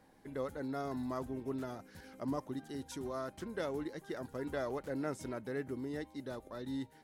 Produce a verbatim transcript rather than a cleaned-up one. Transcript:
da waɗannan magunguna, amma ku riƙe cewa tun da wuri ake amfani da waɗannan sinadarai domin yaƙi da ƙwari